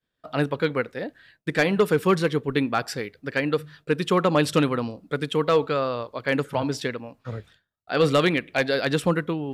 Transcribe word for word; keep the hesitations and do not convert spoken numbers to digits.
అనేది పక్కకు పెడితే the kind of efforts that you putting back side, the kind of ప్రతి చోట మైల్ స్టోన్ ఇవ్వడము, ప్రతి చోట ఒక కైండ్ ఆఫ్ ప్రామిస్ చేయడము, I was loving it. I just wanted to